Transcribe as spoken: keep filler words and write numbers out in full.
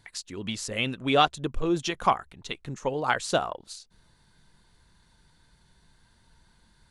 Next, you'll be saying that we ought to depose Jekark and take control ourselves.